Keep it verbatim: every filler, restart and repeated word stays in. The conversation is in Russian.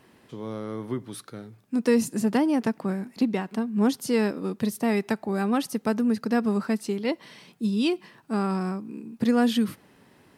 выпуска. Ну, то есть задание такое. Ребята, можете представить такое, а можете подумать, куда бы вы хотели, и, э, приложив